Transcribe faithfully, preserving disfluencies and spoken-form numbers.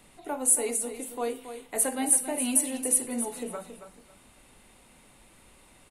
para vocês do que foi essa grande experiência de ter sido em Nufba.